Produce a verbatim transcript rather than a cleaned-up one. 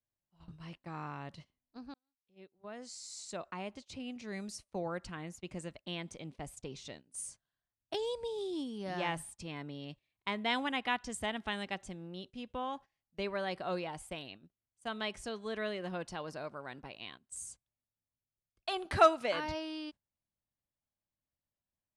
Oh my God. Mhm. It was so, I had to change rooms four times because of ant infestations. Amy. Yes, Tammy. And then when I got to set and finally got to meet people, they were like, oh yeah, same. So I'm like, so literally the hotel was overrun by ants. In COVID. I